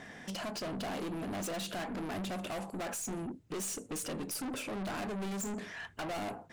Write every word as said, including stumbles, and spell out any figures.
hatte und da eben in einer sehr starken Gemeinschaft aufgewachsen ist, ist der Bezug schon da gewesen, aber